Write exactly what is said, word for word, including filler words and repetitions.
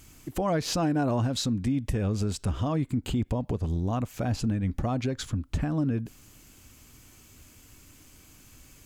Before I sign out, I'll have some details as to how you can keep up with a lot of fascinating projects from talented